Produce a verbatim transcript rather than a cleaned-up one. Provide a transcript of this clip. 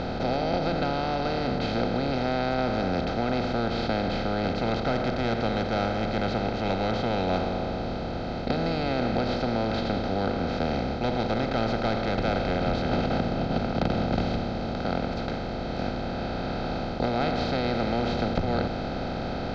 all the knowledge that we have in the twenty-first century. Tulos kaikki tieto, mitä ikinä sulla voisi olla. In the end, what's the most important thing? Lopulta mikä on se kaikkein tärkein asia? Got it. Well, I'd say the most important